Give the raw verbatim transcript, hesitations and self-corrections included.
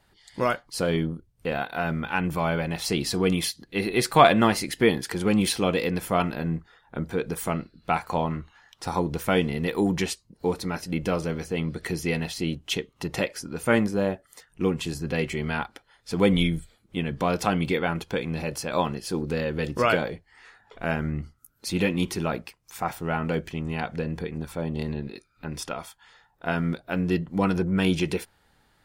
Right. So yeah, um, and via N F C. So when you, it's quite a nice experience because when you slot it in the front and and put the front back on to hold the phone in, it all just automatically does everything because the N F C chip detects that the phone's there, launches the Daydream app. So when you, you know, by the time you get around to putting the headset on, it's all there ready to right. go. Um, so you don't need to like faff around opening the app, then putting the phone in and and stuff. Um, and the, one of the major differences